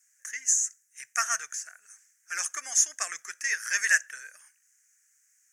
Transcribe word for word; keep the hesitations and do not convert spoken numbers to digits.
et paradoxale. Alors commençons par le côté révélateur.